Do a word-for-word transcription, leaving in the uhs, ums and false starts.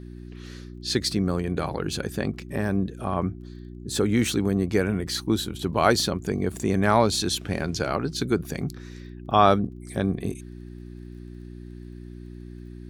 sixty million dollars, I think. And um, so usually when you get an exclusive to buy something, if the analysis pans out, it's a good thing. Um, and